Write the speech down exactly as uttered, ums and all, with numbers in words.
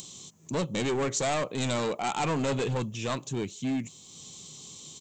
look, maybe it works out. You know, I, I don't know that he'll jump to a huge